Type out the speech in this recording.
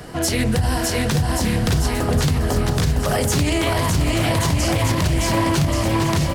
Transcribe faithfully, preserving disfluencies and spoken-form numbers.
Тебя, тебя, тебя, тебя, потерять.